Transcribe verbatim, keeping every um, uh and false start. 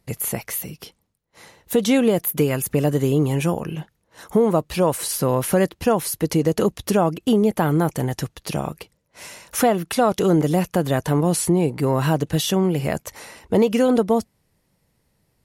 jävligt sexig. För Juliets del spelade det ingen roll. Hon var proffs och för ett proffs betydde ett uppdrag inget annat än ett uppdrag. Självklart underlättade det att han var snygg och hade personlighet, men i grund och botten